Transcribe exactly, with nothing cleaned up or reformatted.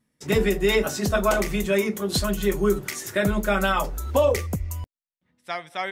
D V D, assista agora o vídeo aí, produção de D J Ruivo, se inscreve no canal. Pou! Salve, salve!